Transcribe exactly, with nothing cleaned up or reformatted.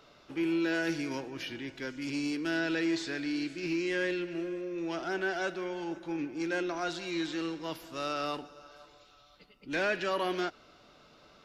بالله وأشرك به ما ليس لي به علم وأنا أدعوكم إلى العزيز الغفار لا جرم